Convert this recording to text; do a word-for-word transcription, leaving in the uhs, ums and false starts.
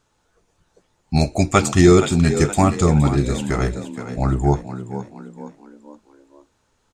Mon compatriote n'était point homme à désespérer, on le voit.